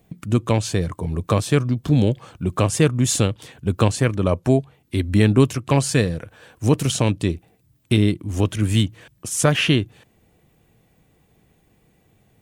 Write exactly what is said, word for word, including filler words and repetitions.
de cancers comme le cancer du poumon, le cancer du sein, le cancer de la peau et bien d'autres cancers. Votre santé et votre vie. Sachez